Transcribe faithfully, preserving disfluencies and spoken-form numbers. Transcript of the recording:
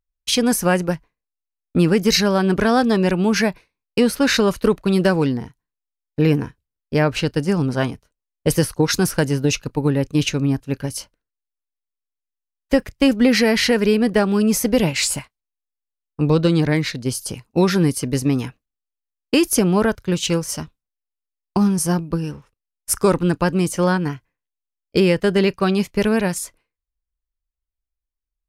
Причина свадьбы. Не выдержала, набрала номер мужа и услышала в трубку недовольная. «Лина, я вообще-то делом занят. Если скучно, сходи с дочкой погулять, нечего меня отвлекать». «Так ты в ближайшее время домой не собираешься?» «Буду не раньше десяти. Ужинайте без меня». И Тимур отключился. «Он забыл», — скорбно подметила она. И это далеко не в первый раз.